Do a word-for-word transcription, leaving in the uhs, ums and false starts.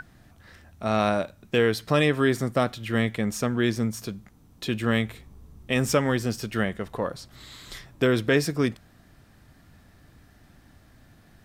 Uh, there's plenty of reasons not to drink, and some reasons to to drink, and some reasons to drink, of course. There's basically